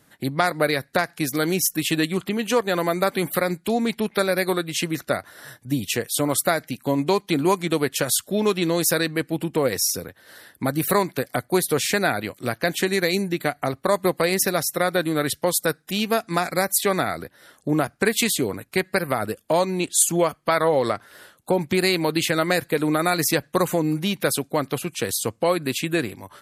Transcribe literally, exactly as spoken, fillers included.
I barbari attacchi islamistici degli ultimi giorni hanno mandato in frantumi tutte le regole di civiltà. Dice, sono stati condotti in luoghi dove ciascuno di noi sarebbe potuto essere. Ma di fronte a questo scenario, la cancelliera indica al proprio paese la strada di una risposta attiva ma razionale, una precisione che pervade ogni sua parola. Compiremo, dice la Merkel, un'analisi approfondita su quanto successo, poi decideremo.